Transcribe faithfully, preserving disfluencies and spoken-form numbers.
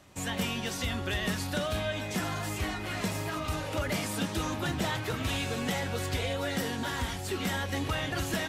Ahí yo siempre estoy, yo siempre estoy. Por eso tú cuenta conmigo en el bosque o el mar. Si un día te encuentro